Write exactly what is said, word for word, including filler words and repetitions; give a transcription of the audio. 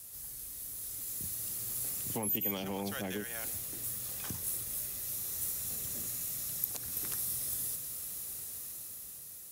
Someone peeking that hole. Right there, yeah.